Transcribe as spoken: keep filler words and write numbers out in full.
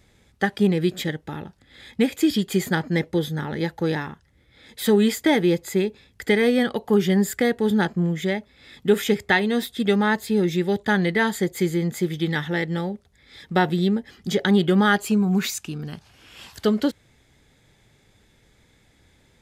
Taky nevyčerpal. Nechci říci snad nepoznal, jako já. Jsou jisté věci, které jen oko ženské poznat může, do všech tajností domácího života nedá se cizinci vždy nahlédnout, ba vím, že ani domácím mužským ne. V tomto